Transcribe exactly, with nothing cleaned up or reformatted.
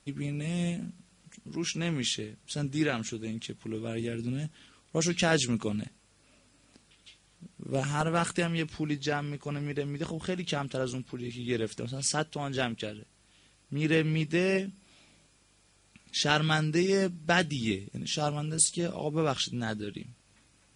میبینه روش نمیشه، مثلا دیرم شده این که پولو برگردونه، راشو کج میکنه و هر وقتی هم یه پولی جمع میکنه میره میده، خب خیلی کمتر از اون پولی که گرفته، مثلا صد تومان جمع کرده میره میده، شرمنده بدیه، یعنی شرمنده است که آقا ببخشید نداریم.